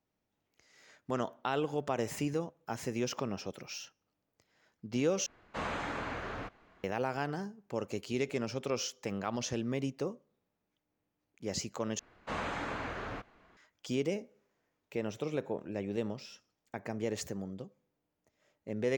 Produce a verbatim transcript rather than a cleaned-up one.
Bueno, algo parecido hace Dios con nosotros. Dios le da la gana porque quiere que nosotros tengamos el mérito y así con eso quiere que nosotros le, le ayudemos a cambiar este mundo. En vez de